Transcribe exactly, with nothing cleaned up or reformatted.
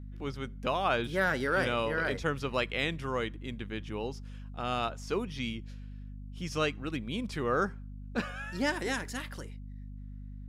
was with Dodge. Yeah, you're right. You know, you're right. In terms of like android individuals, uh, Soji, he's like really mean to her. yeah, yeah, exactly.